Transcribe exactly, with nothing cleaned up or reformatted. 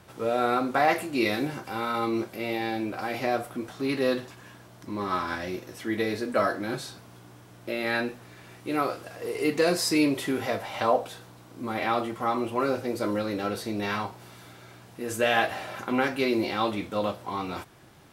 I'm back again, um, and I have completed my Three Days of Darkness, and you know, it does seem to have helped my algae problems. One of the things I'm really noticing now is that I'm not getting the algae buildup on the